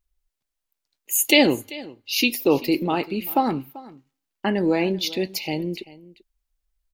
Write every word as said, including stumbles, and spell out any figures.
Still, she thought it might be fun, and arranged to attend